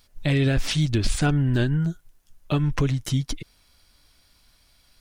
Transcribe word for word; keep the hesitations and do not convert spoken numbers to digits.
Elle est la fille de Sam Nunn, homme politique.